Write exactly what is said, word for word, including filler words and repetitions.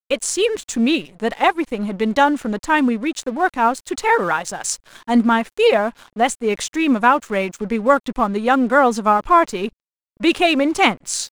It seemed to me that everything had been done from the time we reached the workhouse to terrorize us, and my fear lest the extreme of outrage would be worked upon the young girls of our party became intense.